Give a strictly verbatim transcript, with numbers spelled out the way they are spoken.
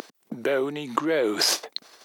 bony growth.